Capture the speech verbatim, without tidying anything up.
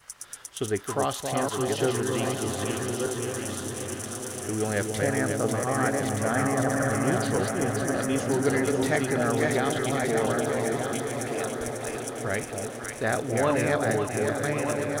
So they cross cancel each other. Do we only have ten amps on the high and nine amps on the neutral? That means we're going to detect in our Rogowski core, right? That one amp will